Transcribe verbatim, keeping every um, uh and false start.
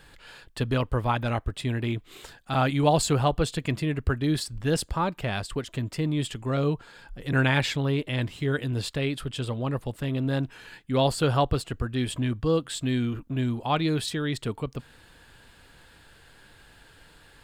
to be able to provide that opportunity. Uh, you also help us to continue to produce this podcast, which continues to grow internationally and here in the States, which is a wonderful thing. And then you also help us to produce new books, new new audio series to equip the